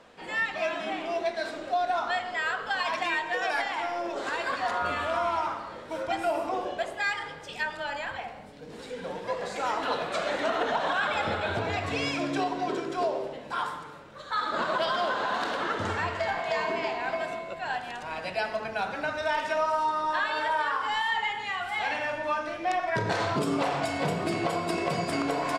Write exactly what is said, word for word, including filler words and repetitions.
Kena ke raja. Ayo suka lah ni awak. Mana nak buat ni meh.